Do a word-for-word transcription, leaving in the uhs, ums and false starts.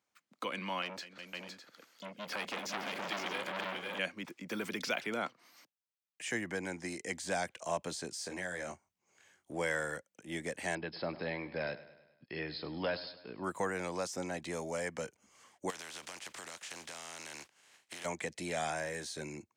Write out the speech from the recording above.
got in mind. You take it and see what you can do with it. And then, yeah, he delivered exactly that. Sure, you've been in the exact opposite scenario where you get handed something that is a less recorded in a less than ideal way, but where there's a bunch of production done and you don't get D Is and